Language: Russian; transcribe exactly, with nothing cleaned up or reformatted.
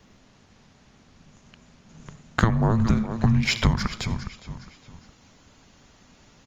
Команда уничтожить.